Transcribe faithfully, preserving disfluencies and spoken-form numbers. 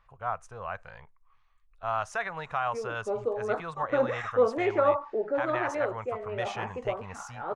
God, still, I think. Uh, secondly, Kyle says, he, as he feels more alienated from his family, having to ask everyone for permission and taking a seat